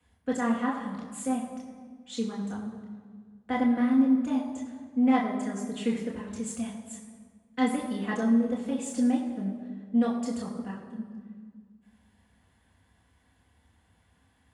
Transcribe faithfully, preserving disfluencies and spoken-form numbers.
But I have heard it said," she went on, "that a man in debt never tells the truth about his debts, as if he had only the face to make them, not to talk about them.